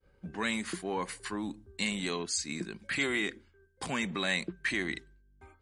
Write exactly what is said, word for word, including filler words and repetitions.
bring forth fruit in your season. Period. Point blank. Period.